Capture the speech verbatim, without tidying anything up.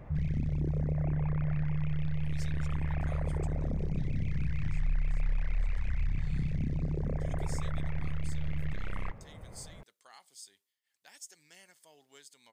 Prophecy. That's the manifold wisdom of